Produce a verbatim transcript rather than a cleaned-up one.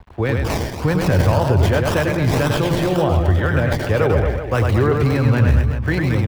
Quint. Quint has all the jet-setting essentials you'll want for your next getaway, like European linen, premium